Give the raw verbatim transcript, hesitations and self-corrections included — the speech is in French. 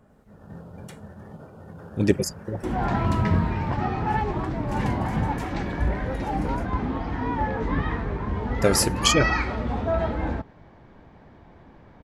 On dépasse encore. Putain, c'est plus cher.